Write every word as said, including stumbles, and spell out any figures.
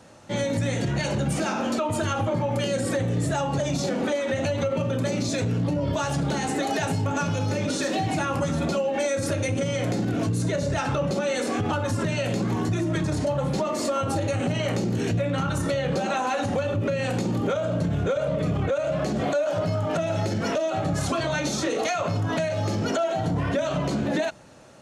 At the top, no time for romancing. Salvation, fan the anger of the nation. Moonwatch plastic, that's my obligation. Time waits for no man, second hand. Sketched out the plans, understand. These bitches wanna fuck, son, take a hand. An honest man better hide his weatherman. Uh, uh, uh, uh, uh, uh, swear like shit, yo, uh, uh, yo, yo.